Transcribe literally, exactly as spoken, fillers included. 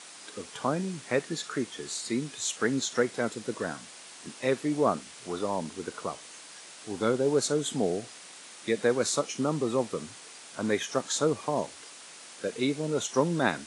of tiny, headless creatures seemed to spring straight out of the ground, and every one was armed with a club. Although they were so small, yet there were such numbers of them, and they struck so hard, that even a strong man